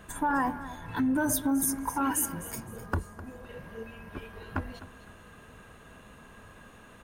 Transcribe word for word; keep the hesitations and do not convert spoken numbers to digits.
Try, and this was classic.